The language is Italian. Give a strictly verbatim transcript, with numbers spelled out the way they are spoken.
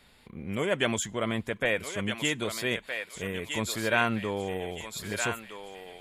Noi abbiamo sicuramente perso, mi chiedo se, eh, considerando le, soff-